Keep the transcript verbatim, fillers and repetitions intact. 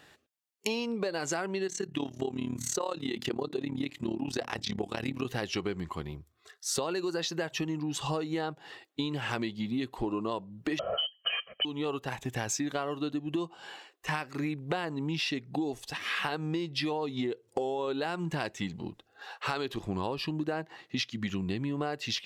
این به نظر میرسه دومین سالیه که ما داریم یک نوروز عجیب و غریب رو تجربه میکنیم. سال گذشته در چنین روزهایی هم این همهگیری کرونا به دنیا رو تحت تاثیر قرار داده بود و تقریبا میشه گفت همه جای عالم تعطیل بود. همه تو خونه هاشون بودن، هیچکی بیرون نمی اومد، هیچکی